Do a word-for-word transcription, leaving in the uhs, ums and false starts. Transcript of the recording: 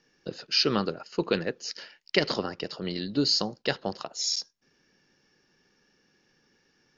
neuf chemin de la Fauconnette, quatre-vingt-quatre mille deux cents Carpentras